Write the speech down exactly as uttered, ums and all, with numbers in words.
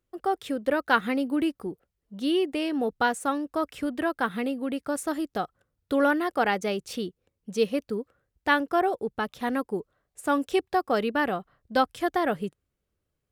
ଙ୍କ କ୍ଷୁଦ୍ର କାହାଣୀଗୁଡ଼ିକୁ ଗି ଦେ ମୋପାସଁଙ୍କ କ୍ଷୁଦ୍ର କାହାଣୀଗୁଡ଼ିକ ସହିତ ତୁଳନା କରାଯାଇଛି, ଯେହେତୁ ତାଙ୍କର ଉପାଖ୍ୟାନକୁ ସଂକ୍ଷିପ୍ତ କରିବାର ଦକ୍ଷତା ରହିଛି ।